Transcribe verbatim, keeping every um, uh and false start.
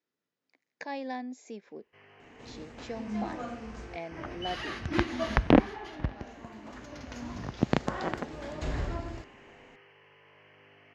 Kai Lan Seafood, Chee Cheong Fun, and Laddu.